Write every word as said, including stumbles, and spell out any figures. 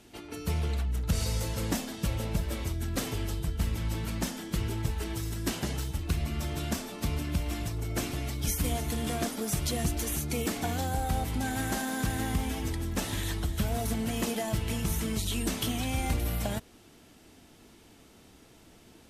Was just a state of mind, a puzzle made of pieces you can't find.